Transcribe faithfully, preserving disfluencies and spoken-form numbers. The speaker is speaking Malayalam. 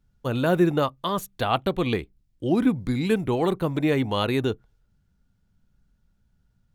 വല്ലാതിരുന്ന ആ സ്റ്റാട്ടപ്പല്ലേ ഒരു ബില്യൺ ഡോളർ കമ്പനിയായി മാറിയത്.